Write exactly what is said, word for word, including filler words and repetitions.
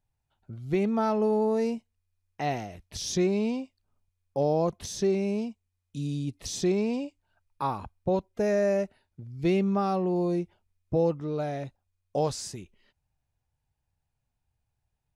Vymaluj E tři, O tři, I tři a poté vymaluj podle osy.